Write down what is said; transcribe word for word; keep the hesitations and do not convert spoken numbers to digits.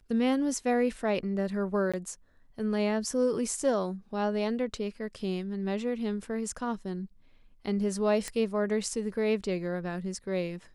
The man was very frightened at her words, and lay absolutely still, while the undertaker came and measured him for his coffin, and his wife gave orders to the gravedigger about his grave.